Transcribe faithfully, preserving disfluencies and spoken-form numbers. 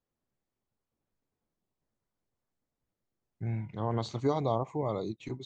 امم هو انا اصل في واحد اعرفه على يوتيوب